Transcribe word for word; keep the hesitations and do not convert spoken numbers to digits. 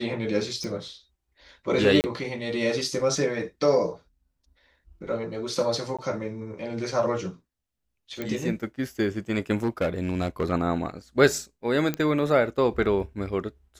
Ingeniería de sistemas. Por Y eso ahí, digo que ingeniería de sistemas se ve todo, pero a mí me gusta más enfocarme en, en el desarrollo. ¿Sí me sí, entienden? siento que usted se tiene que enfocar en una cosa nada más. Pues, obviamente bueno saber todo, pero mejor